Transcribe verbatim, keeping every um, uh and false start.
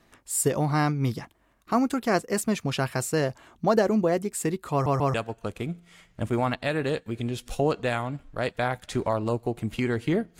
سئو هم میگن. همونطور که از اسمش مشخصه ما در اون باید یک سری کارها double clicking and if we want to edit it we can just pull it down right back to our local computer here